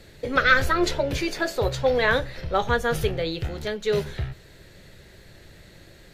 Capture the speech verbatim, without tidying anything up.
马上冲去厕所冲凉，然后换上新的衣服，这样就